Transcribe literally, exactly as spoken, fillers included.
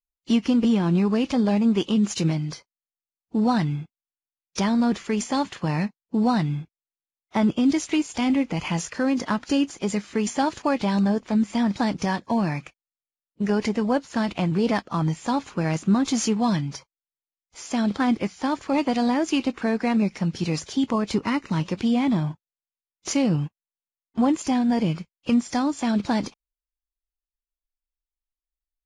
You can be on your way to learning the instrument. one. Download free software. one. An industry standard that has current updates is a free software download from soundplant dot org. Go to the website and read up on the software as much as you want. Soundplant is software that allows you to program your computer's keyboard to act like a piano. two. Once downloaded, install Soundplant.